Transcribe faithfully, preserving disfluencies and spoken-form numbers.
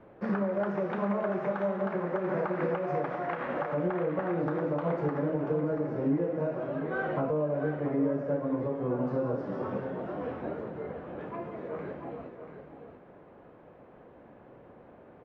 Muchísimas gracias, no, no, exactamente por toda esa gente, gracias. También hermanos en esta noche, tenemos muchas gracias, se divierta a toda la gente que ya está con nosotros, muchas gracias.